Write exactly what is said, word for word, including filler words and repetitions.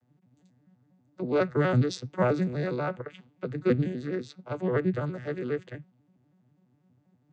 The workaround is surprisingly elaborate, but the good news is I've already done the heavy lifting.